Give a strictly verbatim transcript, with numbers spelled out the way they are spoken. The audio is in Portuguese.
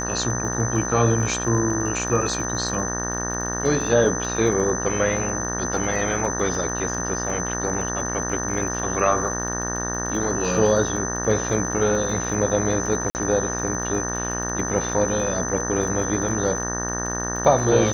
está a ser um pouco complicado, ainda estou a estudar a situação. Pois já, eu percebo, eu também, eu também é a mesma coisa, aqui a situação em Portugal não está propriamente favorável e uma claro. pessoa acho que põe sempre em cima da mesa, considera sempre ir para fora à procura de uma vida melhor. Pá, mas claro.